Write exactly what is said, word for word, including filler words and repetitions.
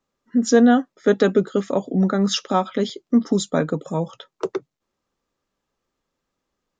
Sinne wird der Begriff auch umgangssprachlich im Fußball gebraucht.